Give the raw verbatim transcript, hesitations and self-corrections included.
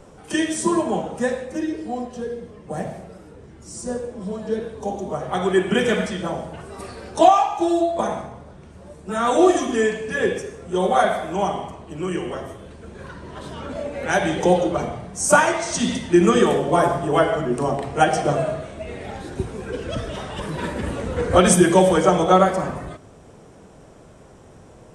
King Solomon get three hundred wives, seven hundred concubines. I go to break everything down. Concubine. Now who you dey date? Your wife know him. You know your wife. I be concubine. Side chick, they know your wife. Your wife don't know him. Write it down. All this they call for example. Write down.